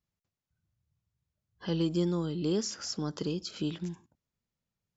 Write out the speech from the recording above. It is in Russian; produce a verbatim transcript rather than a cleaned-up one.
ледяной лес смотреть фильм